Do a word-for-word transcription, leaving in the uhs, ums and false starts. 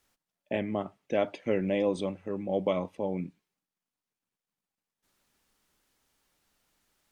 Emma tapped her nails on her mobile phone.